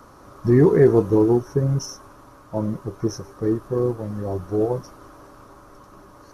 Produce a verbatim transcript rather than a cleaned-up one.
Do you ever doodle things on a piece of paper when you are bored?